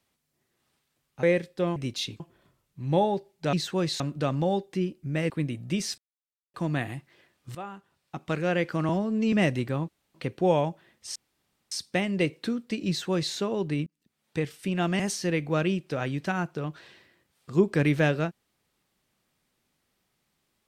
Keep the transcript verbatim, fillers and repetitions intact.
aperto dici molta, i suoi da molti medici, quindi dis com'è, va a parlare con ogni medico che può, spende tutti i suoi soldi per finalmente essere guarito, aiutato. Luca rivela